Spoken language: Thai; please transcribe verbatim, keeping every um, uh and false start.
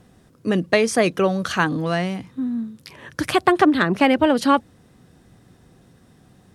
เหมือนไปใส่กรงขังไว้ก็แค่ตั้งคำถามแค่นี้เพราะเราชอบ